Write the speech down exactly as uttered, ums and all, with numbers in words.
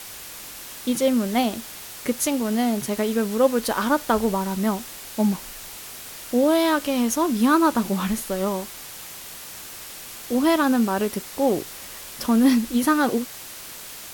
이 질문에 그 친구는 제가 이걸 물어볼 줄 알았다고 말하며 어머, 오해하게 해서 미안하다고 말했어요. 오해라는 말을 듣고 저는 이상한 오...